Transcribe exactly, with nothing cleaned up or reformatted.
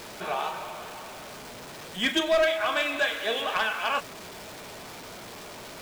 இதுவரை அமைந்த